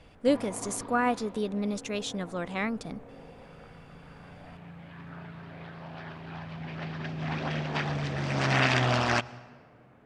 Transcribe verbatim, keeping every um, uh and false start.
Lucas disquieted the administration of Lord Harrington.